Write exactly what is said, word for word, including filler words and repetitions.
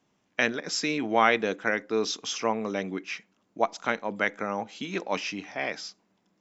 And let's see why the character's strong language, what kind of background he or she has.